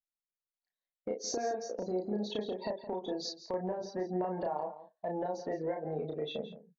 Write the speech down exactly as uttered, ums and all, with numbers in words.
It serves as the administrative headquarters for Nuzvid Mandal and Nuzvid Revenue Division.